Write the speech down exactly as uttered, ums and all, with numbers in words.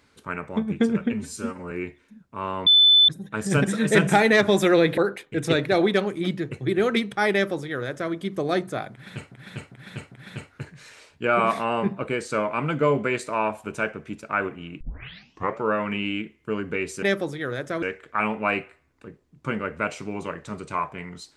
pineapple on pizza instantly. Um, I sense, I sense and pineapples are like hurt. It's like, no, we don't eat we don't eat pineapples here. That's how we keep the lights on. Yeah, um, okay, so I'm gonna go based off the type of pizza I would eat. Pepperoni, really basic. Pineapples here, that's how we... I don't like like putting like vegetables or like tons of toppings.